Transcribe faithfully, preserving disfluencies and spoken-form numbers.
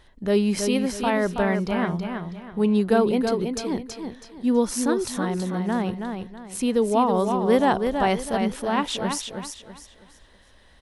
Though you see the fire burn down, when you go into the tent, you will sometime in the night see the walls lit up by a sudden flash or spark.